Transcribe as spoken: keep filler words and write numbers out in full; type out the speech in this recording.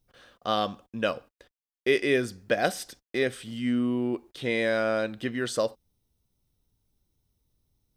Um, no. It is best if you can give yourself